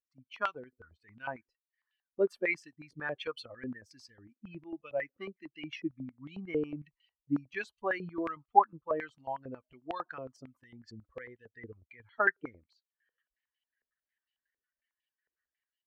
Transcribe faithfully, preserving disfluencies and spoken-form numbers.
each other Thursday night. Let's face it, these matchups are a necessary evil, but I think that they should be renamed the just play your important players long enough to work on some things and pray that they don't get hurt games.